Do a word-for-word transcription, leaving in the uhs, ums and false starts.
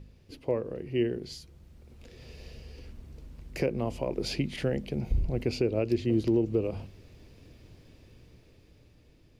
This part right here is cutting off all this heat shrink, and like I said, I just used a little bit of